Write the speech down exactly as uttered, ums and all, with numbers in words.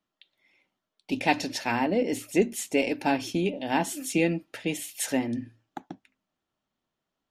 Die Kathedrale ist Sitz der Eparchie Rascien-Prizren.